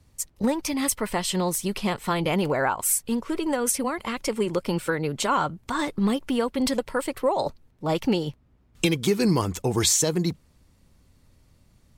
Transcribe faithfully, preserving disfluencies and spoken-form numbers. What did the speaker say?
LinkedIn has professionals you can't find anywhere else, including those who aren't actively looking for a new job, but might be open to the perfect role, like me. In a given month, over seventy...